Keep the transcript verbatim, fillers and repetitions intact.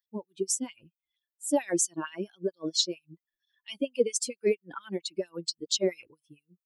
What would you say? Sir, said I, a little ashamed, I think it is too great an honour to go into the chariot with you.